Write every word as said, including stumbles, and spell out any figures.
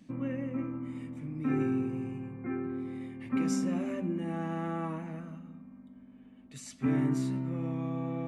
away from me. I guess I'm now dispensable.